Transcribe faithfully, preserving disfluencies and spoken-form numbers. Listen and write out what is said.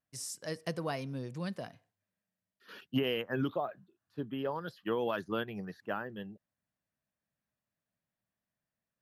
at the way he moved, weren't they? Yeah, and look, I, to be honest, you're always learning in this game, and